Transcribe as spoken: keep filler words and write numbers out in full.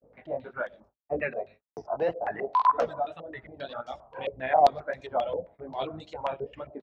Ender dragon ender dragon अबे साले मैं ज़्यादा समय देखने नहीं जाने वाला। मैं एक नया आर्मर पहन के जा रहा हूँ। मैं मालूम नहीं कि हमारे दुश्मन